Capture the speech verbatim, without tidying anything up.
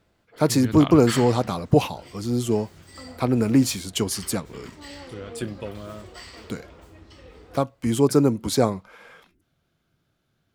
他其实不不能说他打得不好，而是说他的能力其实就是这样而已。对啊，紧绷啊。对，他比如说真的不像